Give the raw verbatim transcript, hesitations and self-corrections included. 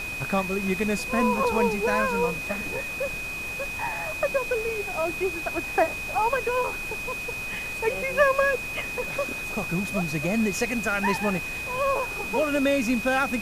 I can't believe you're going to spend the twenty thousand on traffic. I can't believe it. Oh, Jesus, that was fair. Oh, my God. Thank you so much. I've got goosebumps again. The second time this morning. What an amazing play. I think